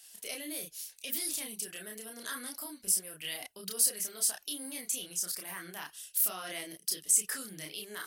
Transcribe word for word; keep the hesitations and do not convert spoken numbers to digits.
Eller nej, vi kan inte gjorde det, men det var någon annan kompis som gjorde det. Och då så liksom, de sa ingenting som skulle hända förrän typ sekunden innan.